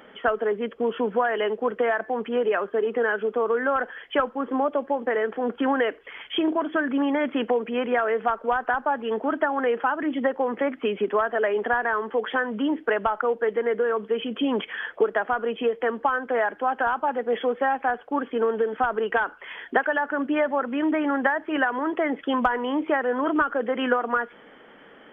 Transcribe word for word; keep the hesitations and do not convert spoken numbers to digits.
S-au trezit cu șuvoaiele în curte, iar pompierii au sărit în ajutorul lor și au pus motopompele în funcțiune. Și în cursul dimineții, pompierii au evacuat apa din curtea unei fabrici de confecții situate la intrarea în Focșani dinspre Bacău pe D N doi optzeci și cinci. Curtea fabricii este în pantă, iar toată apa de pe șosea s-a scurs inundând fabrica. Dacă la Câmpie vorbim de inundații la munte, în schimb Aninți, iar în urma căderilor masive